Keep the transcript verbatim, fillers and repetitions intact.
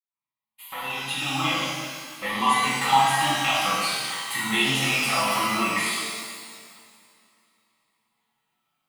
To the win, there must be constant efforts to maintain telephone links.